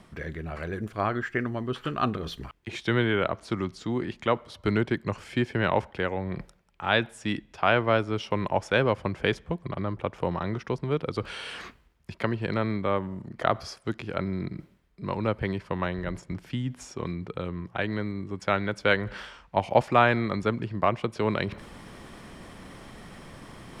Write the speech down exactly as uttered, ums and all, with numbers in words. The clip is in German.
der generell in Frage stehen und man müsste ein anderes machen. Ich stimme dir da absolut zu. Ich glaube, es benötigt noch viel, viel mehr Aufklärung, als sie teilweise schon auch selber von Facebook und anderen Plattformen angestoßen wird. Also ich kann mich erinnern, da gab es wirklich an, mal unabhängig von meinen ganzen Feeds und ähm, eigenen sozialen Netzwerken, auch offline an sämtlichen Bahnstationen eigentlich